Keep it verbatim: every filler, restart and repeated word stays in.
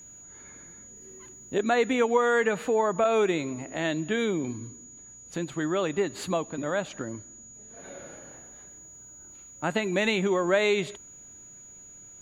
It may be a word of foreboding and doom, since we really did smoke in the restroom. I think many who are raised